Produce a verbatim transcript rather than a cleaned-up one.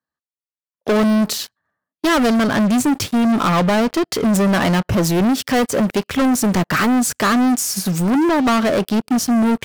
Und ja, wenn man an diesen Themen arbeitet, im Sinne einer Persönlichkeitsentwicklung, sind da ganz, ganz wunderbare Ergebnisse möglich.